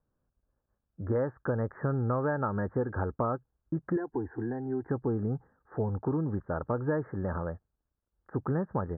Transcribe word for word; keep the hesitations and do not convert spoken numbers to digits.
Gas connection नव्या नाम्याचेर घालपाक इतल्या पयसुल्ल्यान येवचे पयलीं फोन करून विचारपाक जाय आशिल्लें हांवें. चुकलेंच म्हाजें.